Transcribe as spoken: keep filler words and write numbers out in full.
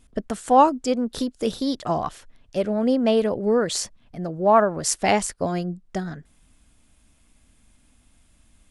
But the fog didn't keep the heat off. It only made it worse, and the water was fast going done.